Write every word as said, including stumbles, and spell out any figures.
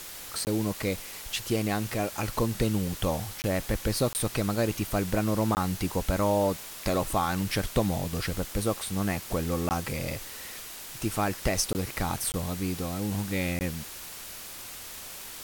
è uno che ci tiene anche al, al contenuto, cioè Peppe Sox che magari ti fa il brano romantico, però te lo fa in un certo modo, cioè Peppe Sox non è quello là che ti fa il testo del cazzo, capito? È uno che